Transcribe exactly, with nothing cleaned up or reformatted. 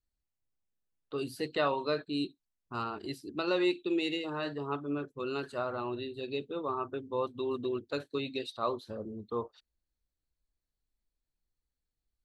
तो इससे क्या होगा कि हाँ, इस मतलब एक तो मेरे यहाँ जहाँ पे मैं खोलना चाह रहा हूँ जिस जगह पे, वहां पे बहुत दूर दूर तक कोई गेस्ट हाउस है नहीं, तो